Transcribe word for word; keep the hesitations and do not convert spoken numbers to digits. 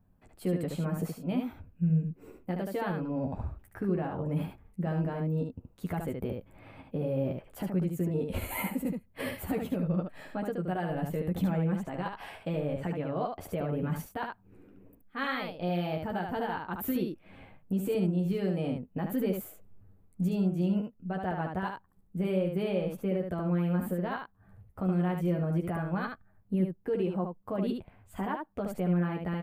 躊躇しますしね、うん、私はあのもうクーラーをねガンガンに効かせて、えー、着実に作業を、まあ、ちょっとダラダラしてる時もありましたが、えー、作業をしておりました。はい、えー、ただただ暑いにせんにじゅうねん夏です。じんじんバタバタぜいぜいしてると思いますが、このラジオの時間はゆっくりほっこりさらっとしてもらいたい